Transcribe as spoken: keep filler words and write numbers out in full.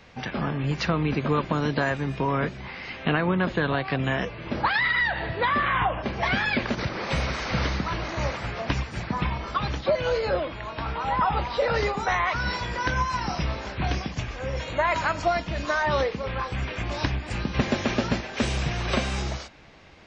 Um, he told me to go up on the diving board, and I went up there like a nut. Ah! No! I'll kill you! I will kill you, Max! Max, I'm going to annihilate you.